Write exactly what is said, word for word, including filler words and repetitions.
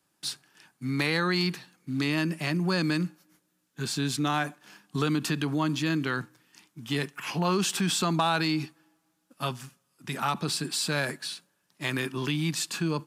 married men and women, this is not limited to one gender, get close to somebody of the opposite sex, and it leads to a